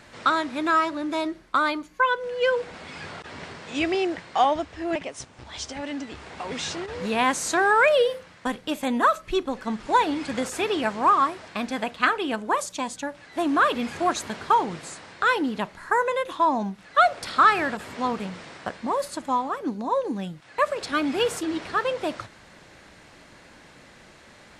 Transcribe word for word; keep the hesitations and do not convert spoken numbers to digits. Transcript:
On an island, then I'm from you. You mean all the poo gets flushed out into the ocean? Yes, sirree. But if enough people complain to the city of Rye and to the county of Westchester, they might enforce the codes. I need a permanent home. I'm tired of floating. But most of all, I'm lonely. Every time they see me coming, they